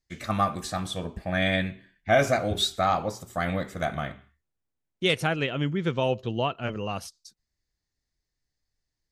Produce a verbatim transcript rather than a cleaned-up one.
You come up with some sort of plan. How does that all start? What's the framework for that, mate? Yeah, totally. I mean, we've evolved a lot over the last